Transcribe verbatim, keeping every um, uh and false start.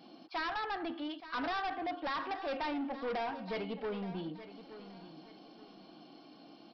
చాలా మందికి అమరావతిలో ప్లాట్ల కేటాయింపు కూడా జరిగిపోయింది.